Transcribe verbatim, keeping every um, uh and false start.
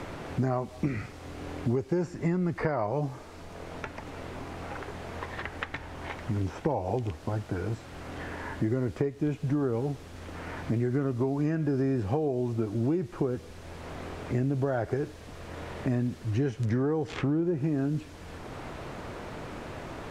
Now, with this in the cowl installed like this, you're going to take this drill and you're going to go into these holes that we put in the bracket and just drill through the hinge